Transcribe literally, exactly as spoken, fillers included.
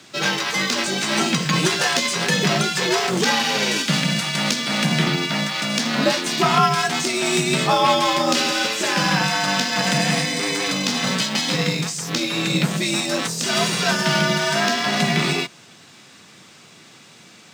Let's party all the time. Makes me feel so fine.